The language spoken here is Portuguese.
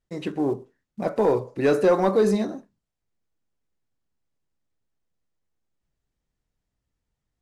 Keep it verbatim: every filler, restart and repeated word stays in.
Assim, tipo, mas pô, podia ter alguma coisinha, né?